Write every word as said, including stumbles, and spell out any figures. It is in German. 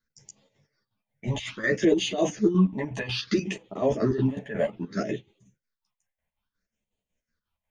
In späteren Staffeln nimmt der Stig auch an den Wettbewerben teil.